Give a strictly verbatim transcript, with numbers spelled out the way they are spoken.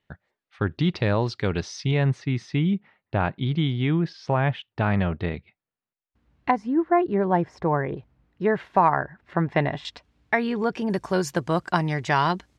For details, go to c n c c dot e d u slash dinodig. As you write your life story, you're far from finished. Are you looking to close the book on your job?